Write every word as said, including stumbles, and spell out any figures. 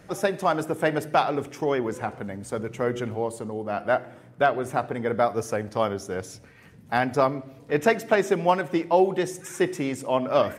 At the same time as the famous Battle of Troy was happening, so the Trojan horse and all that, that, that was happening at about the same time as this. And um, it takes place in one of the oldest cities on Earth.